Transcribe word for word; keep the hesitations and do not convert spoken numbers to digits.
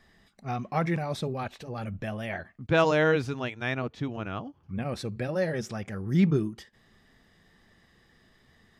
Um, Audrey and I also watched a lot of Bel Air. Bel Air is in like nine oh two one oh? No, so Bel Air is like a reboot